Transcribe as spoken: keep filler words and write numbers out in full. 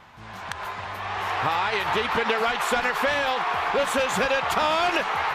High and deep into right center field. This is hit a ton.